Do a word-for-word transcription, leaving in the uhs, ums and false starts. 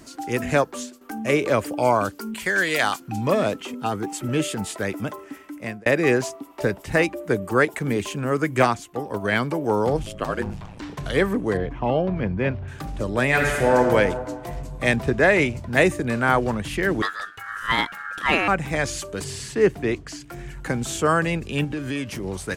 It helps A F R carry out much of its mission statement, and that is to take the Great Commission or the gospel around the world, starting everywhere at home and then to lands far away. And today, Nathan and I want to share with you, God has specifics concerning individuals that